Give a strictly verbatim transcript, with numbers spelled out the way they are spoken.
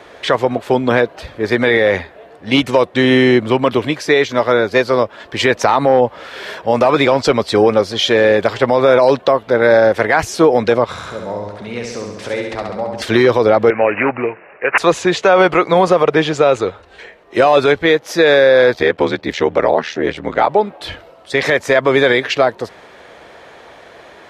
geschafft, was man gefunden hat. Wir sind immer ein Lied, das du im Sommer noch nicht siehst, nach einer Saison bist du jetzt zusammen. Und aber die ganze Emotion, das ist, äh, da kannst du mal den Alltag der, äh, vergessen und einfach mal genießen und Freude haben, mal mit Flüchen oder eben mal jubeln. Jetzt, was ist deine Prognose für diese Saison? Ja, also ich bin jetzt äh, sehr positiv schon überrascht, wie es mir gegeben und sicher jetzt selber wieder eingeschlagen.